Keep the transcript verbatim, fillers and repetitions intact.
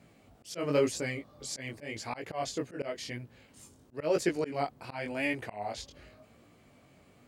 some of those thing, same things. High cost of production, relatively high land cost,